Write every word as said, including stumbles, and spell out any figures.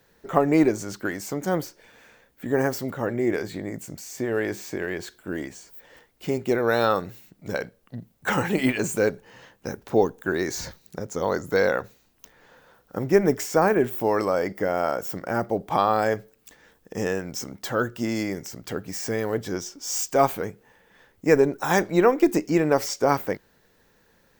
Carnitas is grease. Sometimes if you're gonna have some carnitas, you need some serious, serious grease. Can't get around that carnitas, that, that pork grease. That's always there. I'm getting excited for like uh, some apple pie and some turkey and some turkey sandwiches, stuffing. Yeah, then I, you don't get to eat enough stuffing.